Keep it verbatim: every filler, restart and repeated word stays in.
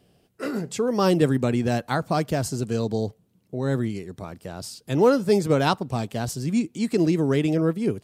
to remind everybody that our podcast is available wherever you get your podcasts. And one of the things about Apple Podcasts is if you, you can leave a rating and review.